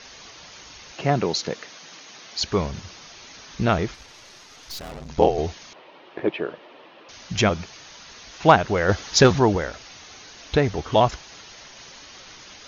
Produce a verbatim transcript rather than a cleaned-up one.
candlestick, spoon, knife, salad bowl, pitcher, jug, flatware, silverware, tablecloth.